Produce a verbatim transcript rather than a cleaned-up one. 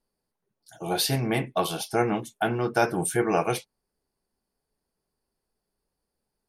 Recentment, els astrònoms han notat un feble responsable